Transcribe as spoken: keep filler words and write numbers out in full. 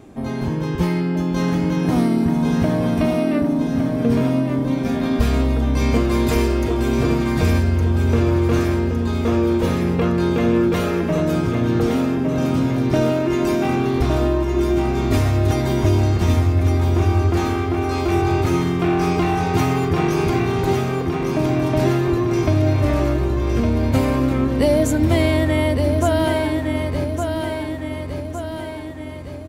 There's a man